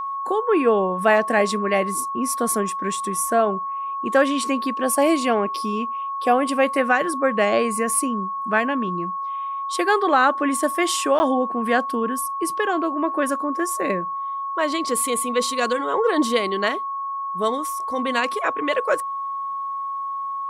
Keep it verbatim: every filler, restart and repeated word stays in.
Como o Yo vai atrás de mulheres em situação de prostituição, então a gente tem que ir pra essa região aqui, que é onde vai ter vários bordéis e assim, vai na minha. Chegando lá, a polícia fechou a rua com viaturas, esperando alguma coisa acontecer. Mas, gente, assim, esse investigador não é um grande gênio, né? Vamos combinar que é a primeira coisa...